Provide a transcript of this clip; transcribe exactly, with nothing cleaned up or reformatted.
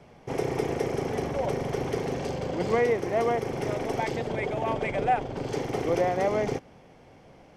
Which way is it? That way? You're gonna go back this way, go out, make a left. Go down that way?